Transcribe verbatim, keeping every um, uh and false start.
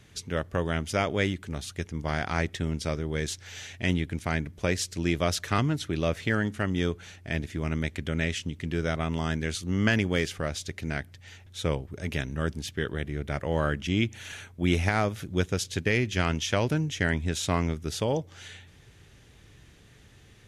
listen to our programs that way. You can also get them via iTunes, other ways, and you can find a place to leave us comments. We love hearing from you, and if you want to make a donation, you can do that online. There's many ways for us to connect. So, again, northern spirit radio dot org. We have with us today John Sheldon sharing his Song of the Soul.